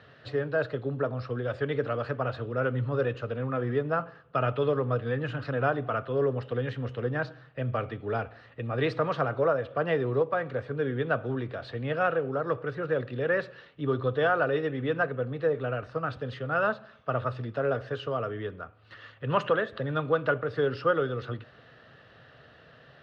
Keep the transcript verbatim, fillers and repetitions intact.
Presidenta es que cumpla con su obligación y que trabaje para asegurar el mismo derecho a tener una vivienda para todos los madrileños en general y para todos los mostoleños y mostoleñas en particular. En Madrid estamos a la cola de España y de Europa en creación de vivienda pública. Se niega a regular los precios de alquileres y boicotea la ley de vivienda que permite declarar zonas tensionadas para facilitar el acceso a la vivienda. En Móstoles, teniendo en cuenta el precio del suelo y de los alquileres,